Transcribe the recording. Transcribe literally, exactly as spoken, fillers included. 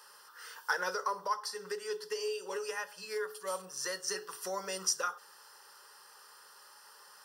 Another unboxing video today. What do we have here from Z Z Performance?